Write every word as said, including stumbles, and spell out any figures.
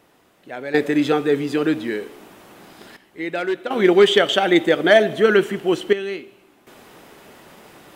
qui avait l'intelligence des visions de Dieu. Et dans le temps où il rechercha l'Éternel, Dieu le fit prospérer.